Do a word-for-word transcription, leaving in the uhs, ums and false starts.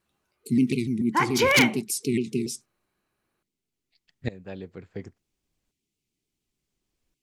Dale, perfecto.